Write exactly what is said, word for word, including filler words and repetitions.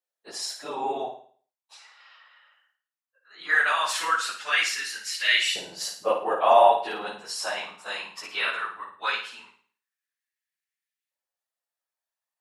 the school. You're at all sorts of places and stations, but we're all doing the same thing together. We're waking